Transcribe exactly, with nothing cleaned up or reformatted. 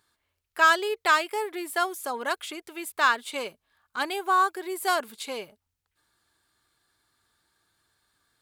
કાલી tiger reserve સંરક્ષિત વિસ્તાર છે અને વાઘ રિઝર્વ છે.